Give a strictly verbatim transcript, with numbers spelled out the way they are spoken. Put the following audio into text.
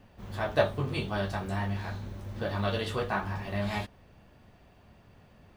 ครับแต่คุณผู้หญิงพอจะจำได้ไหมครับเผื่อทางเราจะได้ช่วยตามหาให้ได้ง่าย